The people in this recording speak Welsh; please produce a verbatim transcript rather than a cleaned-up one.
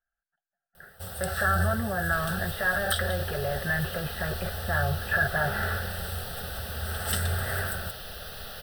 Mae safon Wylon yn siarad gyda'i gilydd mewn lleisiau isel, rhyfedd.